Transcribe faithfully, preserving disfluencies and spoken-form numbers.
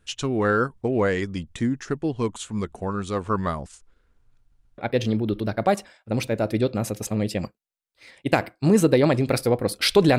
to wear away the two triple hooks from the corners of her mouth. Опять же, не буду туда копать, потому что это отведет нас от основной темы. Итак, мы задаем один простой вопрос. Что для